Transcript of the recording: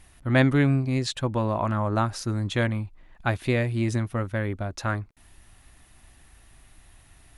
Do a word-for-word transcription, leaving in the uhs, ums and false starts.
Remembering his trouble on our last southern journey, I fear he is in for a very bad time.